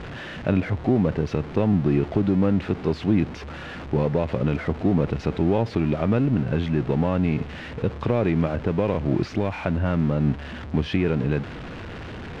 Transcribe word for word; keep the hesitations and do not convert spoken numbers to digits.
أن الحكومة ستمضي قدما في التصويت، وأضاف أن الحكومة ستواصل العمل من أجل ضمان إقرار ما اعتبره إصلاحا هاما، مشيرا إلى